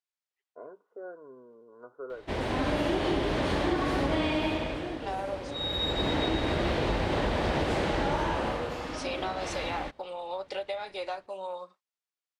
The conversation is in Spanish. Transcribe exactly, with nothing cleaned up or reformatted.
Action, no solo acción. Claro, sí, no, eso ya como otro tema que da como